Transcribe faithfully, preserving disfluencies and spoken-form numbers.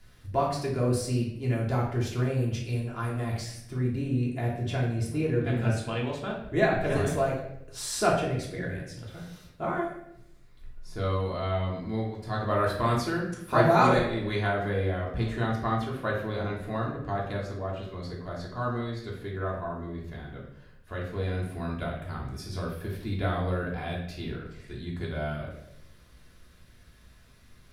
bucks to go see, you know, Doctor Strange in IMAX three D at the Chinese theater. Because, and that's money well spent. Yeah, because yeah, it's right. like such an experience. That's right. All right. So um, we'll talk about our sponsor. How about it? We have a uh, Patreon sponsor, Frightfully Uninformed, a podcast that watches mostly classic horror movies to figure out horror movie fandom. frightfully uninformed dot com. This is our fifty dollars ad tier that you could uh,